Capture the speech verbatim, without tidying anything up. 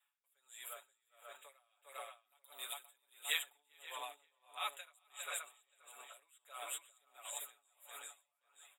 ofenzíva, ktorá nakoniec tiež kulminovala a teraz prišla znova ruská ofenzíva.